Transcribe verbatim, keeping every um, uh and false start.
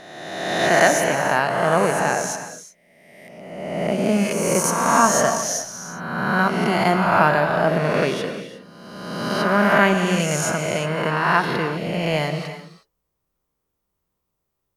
that. It always has. It's a process, not the end product of an equation. So when I find meaning in something, I have to, and